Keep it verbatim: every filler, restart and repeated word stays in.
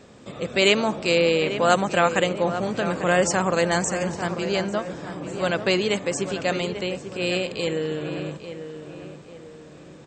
Esperemos que podamos trabajar en conjunto y mejorar esas ordenanzas que nos están pidiendo. Y bueno, pedir específicamente que el...